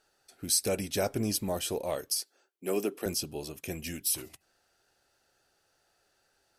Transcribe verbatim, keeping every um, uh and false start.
who study Japanese martial arts know the principles of Kenjutsu.